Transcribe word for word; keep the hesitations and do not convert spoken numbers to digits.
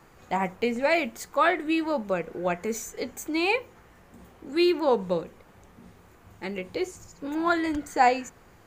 That is why it's called weaver bird. What is its name? Weaver bird. And it is small in size.